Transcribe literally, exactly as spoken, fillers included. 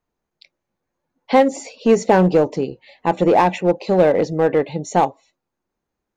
Hence, he is found guilty, after the actual killer is murdered himself.